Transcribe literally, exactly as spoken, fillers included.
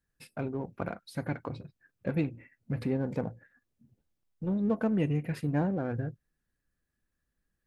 algo para sacar cosas. En fin, me estoy yendo del tema. No, no cambiaría casi nada, la verdad.